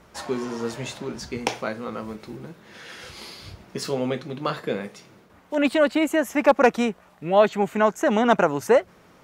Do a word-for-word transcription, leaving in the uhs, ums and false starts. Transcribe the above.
As coisas, as misturas que a gente faz lá na Vantur, né? Esse foi um momento muito marcante. O N I T Notícias fica por aqui. Um ótimo final de semana para você